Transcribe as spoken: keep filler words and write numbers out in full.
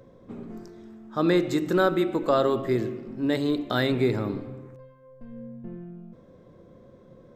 हमें जितना भी पुकारो फिर नहीं आएंगे हम।